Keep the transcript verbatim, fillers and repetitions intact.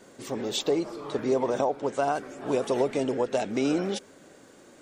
From the state to be able to help with that, we have to look into what that means.